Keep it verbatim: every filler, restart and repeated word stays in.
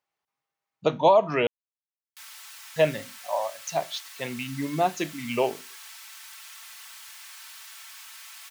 The guardrail pinning or attached can be pneumatically lowered.